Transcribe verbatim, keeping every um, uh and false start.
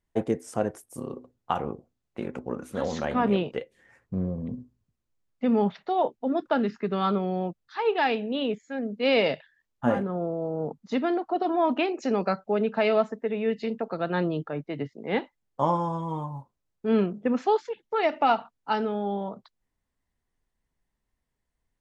解決されつつあるっていうところですね、オンライン確かに。によって。うん。でも、ふと思ったんですけど、あの、海外に住んで、あはい。の、自分の子供を現地の学校に通わせてる友人とかが何人かいてですね。ああ、うん。でもそうすると、やっぱ、あの、